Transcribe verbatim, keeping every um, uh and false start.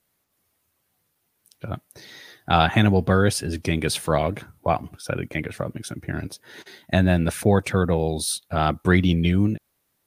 Got it. Uh, Hannibal Buress is Genghis Frog. Wow, excited Genghis Frog makes an appearance. And then the four turtles, uh, Brady Noon